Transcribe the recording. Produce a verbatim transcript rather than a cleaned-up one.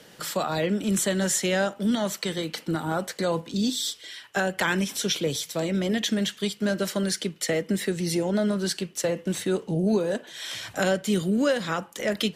vor allem in seiner sehr unaufgeregten Art, glaube ich, äh, gar nicht so schlecht war. Im Management spricht man davon, es gibt Zeiten für Visionen und es gibt Zeiten für Ruhe. Äh, die Ruhe hat er gegeben.